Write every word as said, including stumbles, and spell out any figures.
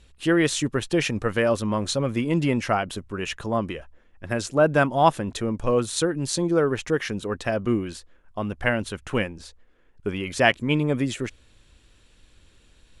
Curious superstition prevails among some of the Indian tribes of British Columbia, and has led them often to impose certain singular restrictions or taboos on the parents of twins, though the exact meaning of these restrictions